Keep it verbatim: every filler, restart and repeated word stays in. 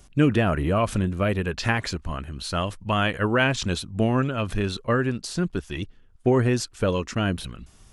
No doubt he often invited attacks upon himself by a rashness born of his ardent sympathy for his fellow tribesmen.